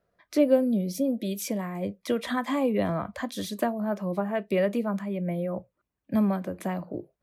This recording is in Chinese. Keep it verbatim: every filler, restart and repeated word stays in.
这个女性比起来就差太远了，她只是在乎她的头发，她别的地方她也没有那么的在乎。